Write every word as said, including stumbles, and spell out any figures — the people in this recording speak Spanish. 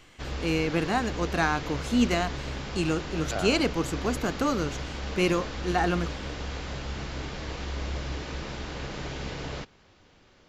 eh, ¿verdad?, otra acogida, y lo, los claro. quiere, por supuesto, a todos, pero la, a lo mejor